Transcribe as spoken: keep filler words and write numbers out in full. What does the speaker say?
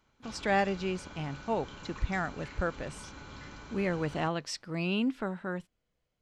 strategies, and hope to parent with purpose. We are with Alex Green for her